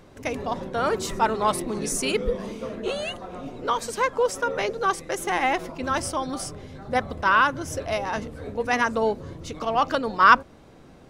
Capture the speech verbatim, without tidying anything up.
Que é importante para o nosso município e nossos recursos também do nosso P C F, que nós somos deputados, é, o governador te coloca no mapa.